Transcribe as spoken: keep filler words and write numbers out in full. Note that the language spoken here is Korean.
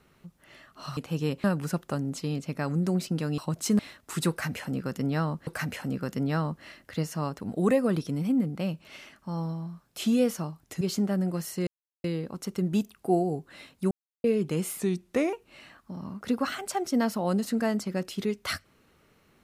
되게 무섭던지 제가 운동신경이 거친 부족한 편이거든요. 부족한 편이거든요. 그래서 좀 오래 걸리기는 했는데 어, 뒤에서 계신다는 것을 어쨌든 믿고 용기를 냈을 때 어, 그리고 한참 지나서 어느 순간 제가 뒤를 탁